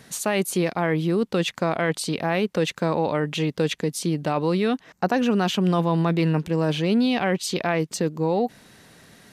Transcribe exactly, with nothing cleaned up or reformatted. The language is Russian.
сайте ар ю точка эр ти ай точка орг точка ти дабл ю, а также в нашем новом мобильном приложении ар ти ай to go.